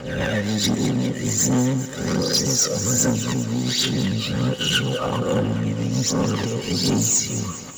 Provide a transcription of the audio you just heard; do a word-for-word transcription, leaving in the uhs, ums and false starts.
against you.